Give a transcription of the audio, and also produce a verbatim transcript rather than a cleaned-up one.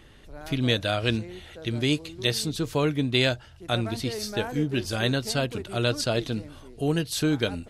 vielmehr darin, dem Weg dessen zu folgen, der, angesichts der Übel seiner Zeit und aller Zeiten, ohne Zögern